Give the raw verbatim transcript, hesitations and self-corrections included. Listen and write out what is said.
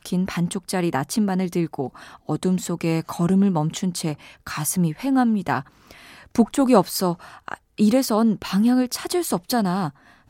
긴 반쪽짜리 나침반을 들고 어둠 속에 걸음을 멈춘 채 가슴이 휑합니다. 북쪽이 없어. 아, 이래선 방향을 찾을 수 없잖아.